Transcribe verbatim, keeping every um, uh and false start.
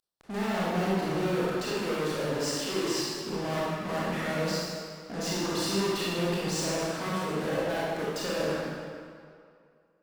Now when delivered particulars of this case, remarked Martin Harris, as he proceeded to make himself comfortable at the tiller.